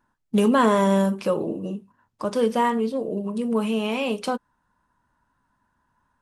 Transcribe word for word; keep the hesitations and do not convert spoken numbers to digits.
Nếu mà kiểu có thời gian ví dụ như mùa hè ấy cho